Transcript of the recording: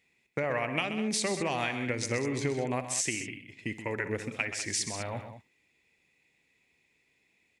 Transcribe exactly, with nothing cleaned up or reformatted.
There are none so blind as those who will not see, he quoted with an icy smile.